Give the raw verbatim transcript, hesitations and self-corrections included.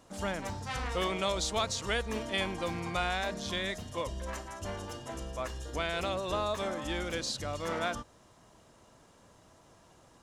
Friend who knows what's written in the magic book. But when a lover you discover at